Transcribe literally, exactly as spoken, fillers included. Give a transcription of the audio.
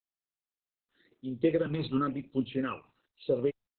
integra més d'un àmbit funcional, serveis